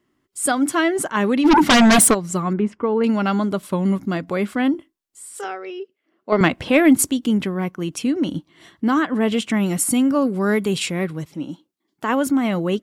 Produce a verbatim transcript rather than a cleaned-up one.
Sometimes I would even find myself zombie scrolling when I'm on the phone with my boyfriend. Sorry. Or my parents speaking directly to me, not registering a single word they shared with me. That was my awake